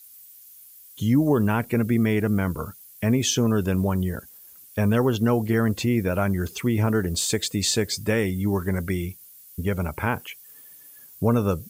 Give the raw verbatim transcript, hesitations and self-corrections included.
You were not going to be made a member any sooner than one year. And there was no guarantee that on your three hundred sixty-sixth day, you were going to be given a patch. One of the